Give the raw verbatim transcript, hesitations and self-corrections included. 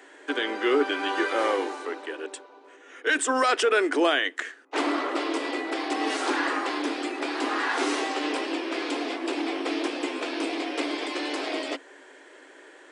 Anything good in the... Oh, forget it. It's Ratchet and Clank!